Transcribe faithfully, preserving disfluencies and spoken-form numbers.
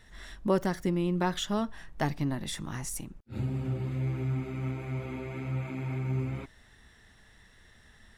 با تقدیم این بخش ها در کنار شما هستیم.